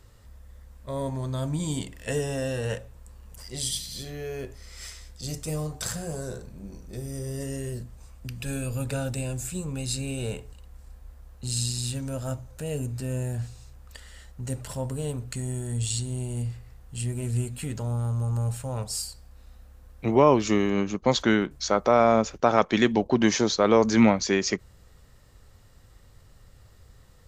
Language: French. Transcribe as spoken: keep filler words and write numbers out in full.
Oh mon ami, euh, je, j'étais en train euh, de regarder un film et j'ai, je me rappelle de, des problèmes que j'ai, j'aurais vécu dans mon enfance. Waouh, je, je pense que ça t'a, ça t'a rappelé beaucoup de choses. Alors dis-moi, c'est, c'est